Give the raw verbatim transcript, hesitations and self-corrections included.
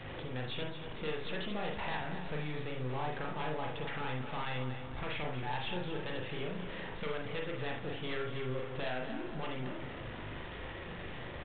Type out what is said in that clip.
he mentioned, is searching by a pattern, so using like or I like to try and find partial matches within a field. So in his example here, he looked at wanting